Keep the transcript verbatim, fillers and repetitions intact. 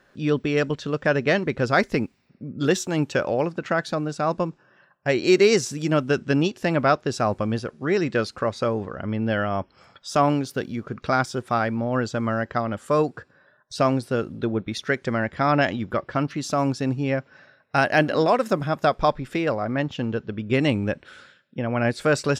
you'll be able to look at again, because I think listening to all of the tracks on this album, it is, you know, the, the neat thing about this album is it really does cross over. I mean, there are songs that you could classify more as Americana folk, songs that, that would be strict Americana. You've got country songs in here. Uh, and a lot of them have that poppy feel. I mentioned at the beginning that, you know, when I was first li-